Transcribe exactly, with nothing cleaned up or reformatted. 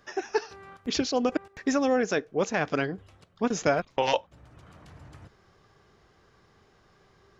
He's just on the he's on the road. He's like, what's happening? What is that? Oh.